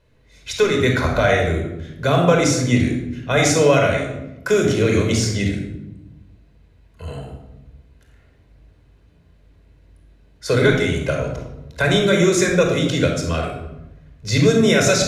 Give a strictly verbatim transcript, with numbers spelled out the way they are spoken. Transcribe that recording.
一人で抱える、頑張りすぎる、愛想笑い、空気を読みすぎる。うん、それが原因だろうと。他人が優先だと息が詰まる。自分に優し